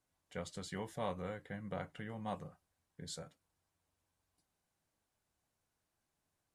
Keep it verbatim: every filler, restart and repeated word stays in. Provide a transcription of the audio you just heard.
"Just as your father came back to your mother," he said.